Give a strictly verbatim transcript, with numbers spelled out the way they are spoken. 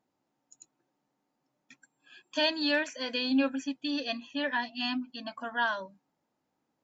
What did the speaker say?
Ten years at the university and here I am in a chorale.